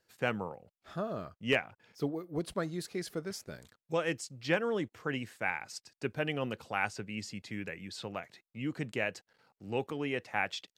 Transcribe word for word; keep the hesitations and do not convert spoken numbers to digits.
ephemeral. Huh. Yeah. So w- what's my use case for this thing? Well, it's generally pretty fast, depending on the class of E C two that you select. You could get locally attached